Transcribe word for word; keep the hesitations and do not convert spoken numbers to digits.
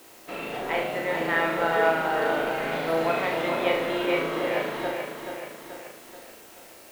I didn't have uh, the one hundred yet needed.